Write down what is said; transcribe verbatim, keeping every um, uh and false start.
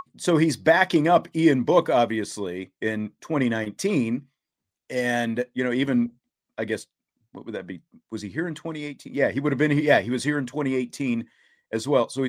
So he's backing up Ian Book, obviously, in twenty nineteen. And, you know, even, I guess, what would that be? Was he here in twenty eighteen? Yeah, he would have been. Yeah, he was here in twenty eighteen as well. So